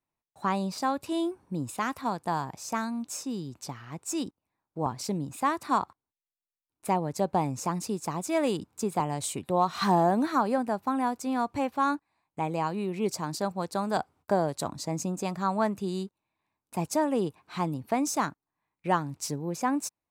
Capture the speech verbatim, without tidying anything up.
欢迎收听米萨头的香气杂记，我是米萨头。在我这本香气杂记里，记载了许多很好用的芳疗精油配方，来疗愈日常生活中的各种身心健康问题。在这里和你分享，让植物香气